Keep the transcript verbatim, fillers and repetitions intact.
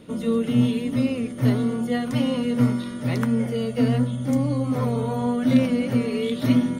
जुळीवे कंजमेरुम कंजगपूमोले